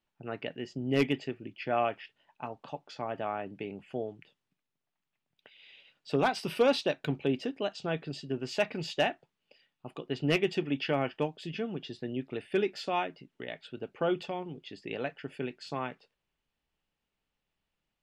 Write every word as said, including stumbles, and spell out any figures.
and I get this negatively charged alkoxide ion being formed. So that's the first step completed. Let's now consider the second step. I've got this negatively charged oxygen, which is the nucleophilic site. It reacts with a proton, which is the electrophilic site.